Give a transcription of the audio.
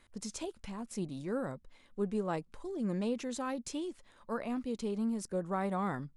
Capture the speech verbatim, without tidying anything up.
But to take Patsy to Europe would be like pulling the Major's eye teeth or amputating his good right arm.